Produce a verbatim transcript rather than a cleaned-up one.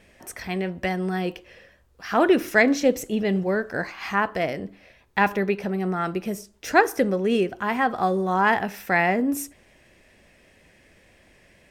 It's kind of been like, how do friendships even work or happen after becoming a mom? Because trust and believe, I have a lot of friends